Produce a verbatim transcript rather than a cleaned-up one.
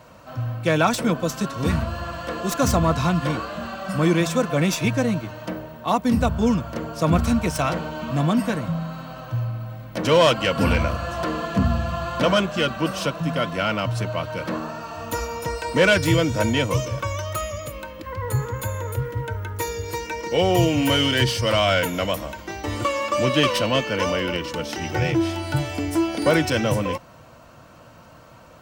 कैलाश में उपस्थित हुए हैं, उसका समाधान भी मयूरेश्वर गणेश ही करेंगे। आप इनका पूर्ण समर्थन के साथ नमन करें। जो आज्ञा भोलेनाथ। नमन की अद्भुत शक्ति का ज्ञान आपसे पाकर मेरा जीवन धन्य हो गया। ओम मयूरेश्वराय नमः। मुझे क्षमा करें मयूरेश्वर श्री गणेश, परिचय न होने